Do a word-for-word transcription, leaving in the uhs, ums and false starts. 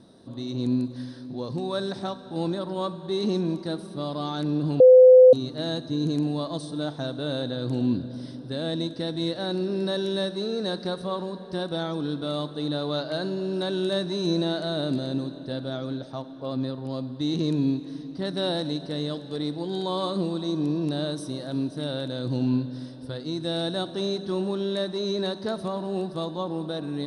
ربهم وهو الحق من ربهم كفر عنهم سيئاتهم وأصلح بالهم ذلك بأن الذين كفروا اتبعوا الباطل وأن الذين آمنوا اتبعوا الحق من ربهم كذلك يضرب الله للناس أمثالهم فإذا لقيتم الذين كفروا فضرب الرقاب